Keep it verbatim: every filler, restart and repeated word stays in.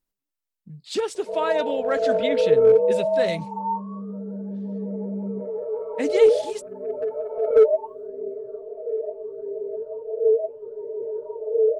justifiable retribution is a thing. And yeah, he's...